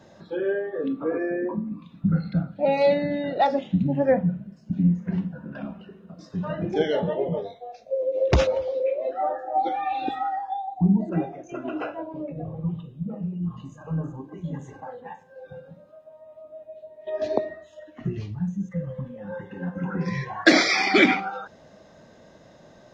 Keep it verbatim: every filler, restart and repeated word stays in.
El B. El. A ver, déjame ver. Llega, vamos. Fuimos a la casa de la porque la peluquería había hechizado las botellas de faldas. Pero más escalofriante que la brujería.